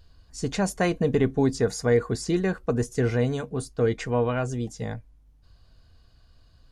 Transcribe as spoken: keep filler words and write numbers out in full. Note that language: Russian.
сейчас стоит на перепутье в своих усилиях по достижению устойчивого развития.